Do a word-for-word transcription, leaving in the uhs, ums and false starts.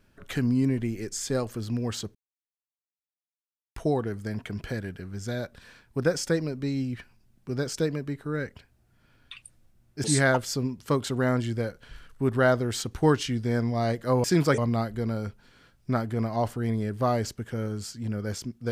community itself is more supportive than competitive. Is that, would that statement be, would that statement be correct? If you have some folks around you that would rather support you than like, oh, it seems like I'm not gonna, not gonna offer any advice because, you know, that's, that